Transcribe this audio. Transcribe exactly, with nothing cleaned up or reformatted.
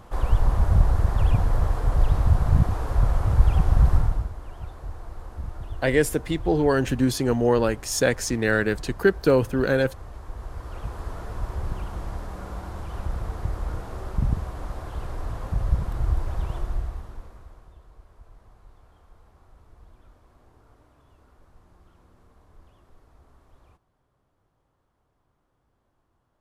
I guess the people who are introducing a more like sexy narrative to crypto through N F T.